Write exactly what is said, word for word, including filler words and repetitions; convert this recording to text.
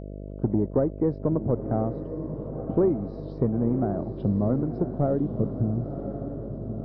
could be a great guest on the podcast, please send an email to moments of clarity podcast